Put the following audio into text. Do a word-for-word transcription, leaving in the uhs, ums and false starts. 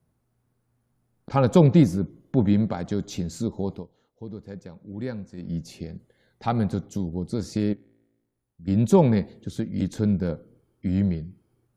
他的众弟子不明白，就请示佛陀，佛陀才讲无量劫以前，他们就嘱咐这些民众呢，就是愚蠢的渔民，